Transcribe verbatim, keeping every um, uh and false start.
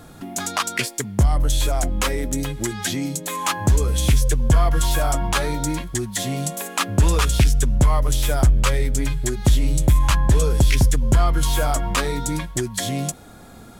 It's the barbershop, baby, with G. Bush. It's the barbershop, baby, with G. Bush. It's the barbershop, baby, with G. Bush. It's the barbershop, baby, with G.